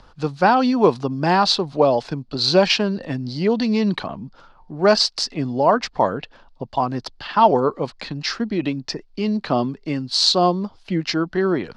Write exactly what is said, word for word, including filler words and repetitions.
The value of the mass of wealth in possession and yielding income rests in large part upon its power of contributing to income in some future period.